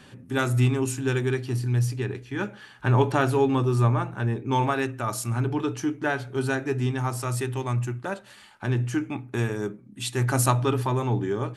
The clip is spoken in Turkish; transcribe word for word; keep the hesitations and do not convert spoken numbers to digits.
biraz dini usullere göre kesilmesi gerekiyor. Hani o tarz olmadığı zaman hani normal et de aslında. Hani burada Türkler, özellikle dini hassasiyeti olan Türkler, hani Türk e, işte kasapları falan oluyor.